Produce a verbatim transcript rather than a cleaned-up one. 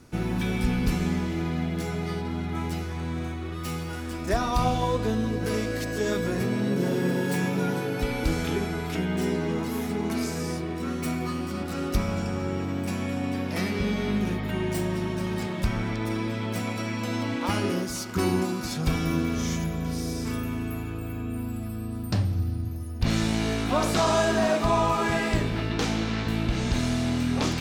Der Augenblick der Wende, Glück in ihrem Fuß, Ende gut, alles gut und Schluss. Wo soll er wohl?